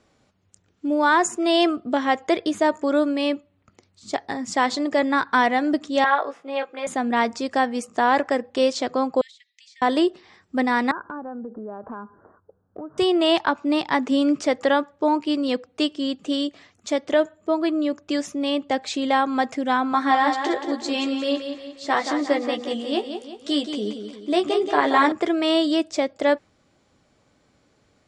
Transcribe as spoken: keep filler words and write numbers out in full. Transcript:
मुआस ने बहत्तर ईसा पूर्व में शा, शासन करना आरंभ किया। उसने अपने साम्राज्य का विस्तार करके शकों को शक्तिशाली बनाना आरंभ किया था। उसी ने अपने अधीन क्षत्रपों की नियुक्ति की थी। क्षत्रपों की नियुक्ति उसने तक्षशिला, मथुरा, महाराष्ट्र, उज्जैन में शासन करने के लिए की थी। लेकिन कालांतर में ये क्षत्रप